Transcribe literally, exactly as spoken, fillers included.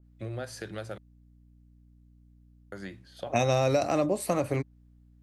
ممثل مثلا لذيذ صح؟ انا لا انا بص انا في